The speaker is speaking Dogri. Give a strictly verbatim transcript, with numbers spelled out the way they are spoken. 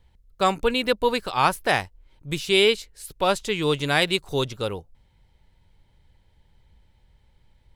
कंपनी दे भविक्ख आस्तै बशेश, स्पश्ट योजनाएं दी खोज करो।